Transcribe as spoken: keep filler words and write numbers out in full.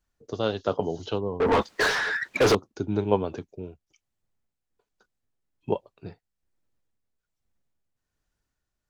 돌아다니다가 멈춰서 계속 듣는 것만 듣고 뭐 네.